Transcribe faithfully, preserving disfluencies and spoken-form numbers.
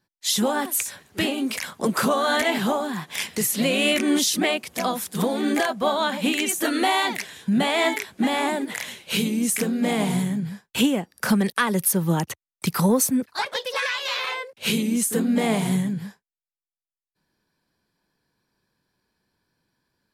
Schwarz, pink und keine Haar, das Leben schmeckt oft wunderbar. He's the man, man, man, he's the man. Hier kommen alle zu Wort, die Großen und die Kleinen. He's the man.